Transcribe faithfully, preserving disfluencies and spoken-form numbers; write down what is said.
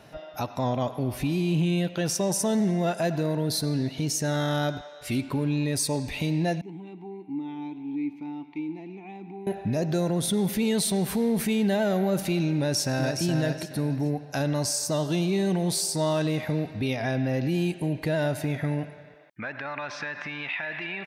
أقرأ فيه قصصا وأدرس الحساب، في كل صبح نذهب مع الرفاق نلعب، ندرس في صفوفنا وفي المساء نكتب. أنا الصغير الصالح بعملي أكافح، مدرستي حديقة